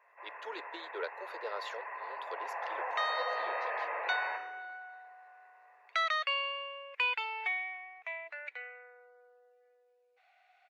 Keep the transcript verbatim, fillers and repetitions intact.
et tous les pays de la Confédération montrent l'esprit le plus patriotique.